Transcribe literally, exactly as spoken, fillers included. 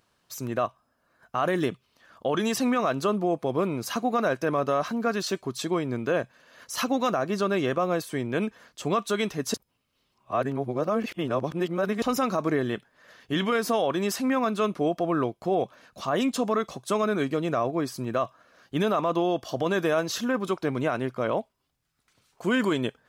없습니다. 아렐님, 어린이 생명안전보호법은 사고가 날 때마다 한 가지씩 고치고 있는데 사고가 나기 전에 예방할 수 있는 종합적인 대책 아린고가 천상 가브리엘님, 일부에서 어린이 생명안전보호법을 놓고 과잉 처벌을 걱정하는 의견이 나오고 있습니다. 이는 아마도 법원에 대한 신뢰 부족 때문이 아닐까요? 구일구이님,